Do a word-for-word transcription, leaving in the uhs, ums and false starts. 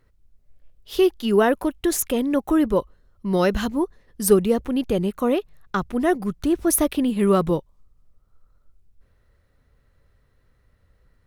সেই Q R ক'ডটো scan নকৰিব। মই ভাবো যদি আপুনি তেনে কৰে আপোনাৰ গোটেই পইচাখিনি হেৰুৱাব।